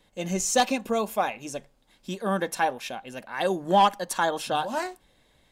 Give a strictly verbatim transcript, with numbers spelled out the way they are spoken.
In his second pro fight, he's like, he earned a title shot. He's like, I want a title shot. What?